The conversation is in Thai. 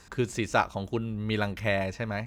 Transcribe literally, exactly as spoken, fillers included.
คือศีรษะของคุณมีรังแคใช่ไหม